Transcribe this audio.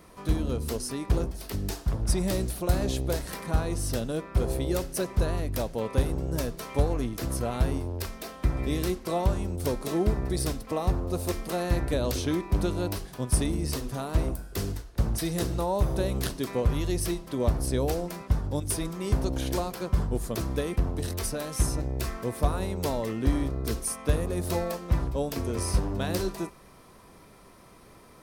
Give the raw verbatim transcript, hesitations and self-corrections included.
Türen versiegelt. Sie haben Flashback geheissen, etwa vierzehn Tage, aber dann hat die Polizei ihre Träume von Groupies und Plattenverträgen erschüttert und sie sind heim. Sie haben nachgedacht über ihre Situation und sind niedergeschlagen, auf dem Teppich gesessen. Auf einmal läutet das Telefon und es meldet